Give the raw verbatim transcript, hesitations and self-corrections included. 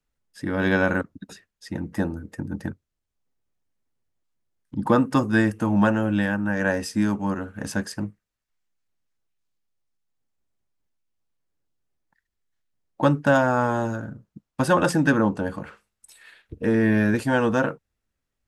Si valga la redundancia. Sí, entiendo, entiendo, entiendo. ¿Y cuántos de estos humanos le han agradecido por esa acción? ¿Cuánta... Pasemos a la siguiente pregunta mejor. Eh, déjeme anotar.